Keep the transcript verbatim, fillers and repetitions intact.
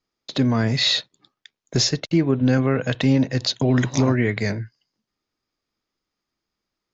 demise, the city would never attain its old glory again.